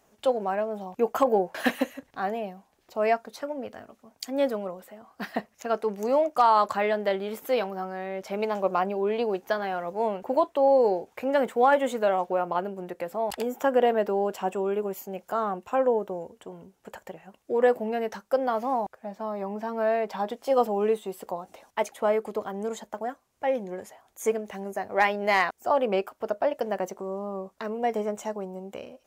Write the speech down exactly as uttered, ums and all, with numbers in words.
어쩌고 말하면서 욕하고 아니에요. 저희 학교 최고입니다, 여러분. 한예종으로 오세요. 제가 또 무용과 관련된 릴스 영상을 재미난 걸 많이 올리고 있잖아요, 여러분. 그것도 굉장히 좋아해 주시더라고요, 많은 분들께서. 인스타그램에도 자주 올리고 있으니까 팔로우도 좀 부탁드려요. 올해 공연이 다 끝나서 그래서 영상을 자주 찍어서 올릴 수 있을 것 같아요. 아직 좋아요, 구독 안 누르셨다고요? 빨리 누르세요. 지금 당장 right now. 썰이 메이크업보다 빨리 끝나가지고 아무 말 대잔치 하고 있는데